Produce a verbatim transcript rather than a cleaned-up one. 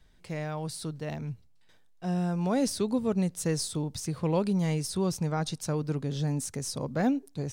osude. E, moje sugovornice su psihologinja i suosnivačica udruge Ženske sobe, to je